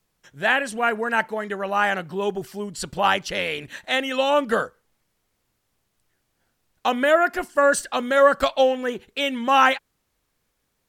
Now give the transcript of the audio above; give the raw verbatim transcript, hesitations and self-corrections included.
That is why we're not going to rely on a global food supply chain any longer. America first, America only, in my